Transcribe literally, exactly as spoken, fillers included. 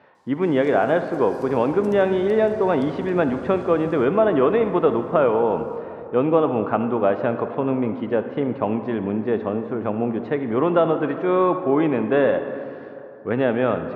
이분 이야기를 안 할 수가 없고, 지금 언급량이 일 년 동안 이십일만 육천 건인데 웬만한 연예인보다 높아요. 연관어 보면 감독, 아시안컵, 손흥민, 기자, 팀, 경질, 문제, 전술, 정몽주, 책임 이런 단어들이 쭉 보이는데, 왜냐하면